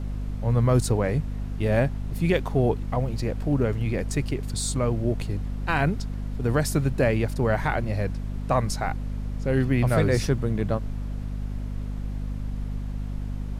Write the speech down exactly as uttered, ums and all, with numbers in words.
on the motorway, yeah, if you get caught, I want you to get pulled over and you get a ticket for slow walking. And for the rest of the day, you have to wear a hat on your head. Dunce hat. So everybody knows. I think they should bring the dun